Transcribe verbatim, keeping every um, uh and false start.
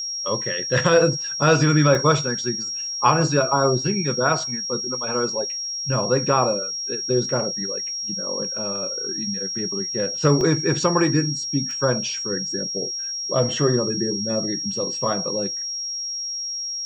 Okay, that, that was going to be my question actually, because honestly, I, I was thinking of asking it, but then in my head I was like, no, they gotta, there's gotta be like, you know, uh, you know, be able to get. So if if somebody didn't speak French, for example, I'm sure you know they'd be able to navigate themselves fine, but like